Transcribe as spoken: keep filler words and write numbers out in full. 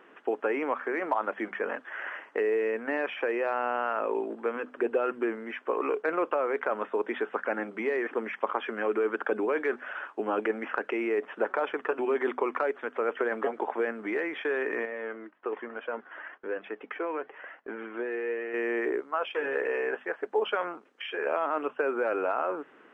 ספורטאים אחרים בענפים שלהם. נש היה, הוא באמת גדל במשפחה, אין לו את הרקע המסורתי של שחקן אן בי איי, יש לו משפחה שמאוד אוהבת כדורגל, הוא מארגן משחקי צדקה של כדורגל כל קיץ, מצרף אליהם גם כוכבי אן בי איי שמצטרפים לשם ואנשי תקשורת, ומה שלפי הסיפור שם שהנושא הזה עליו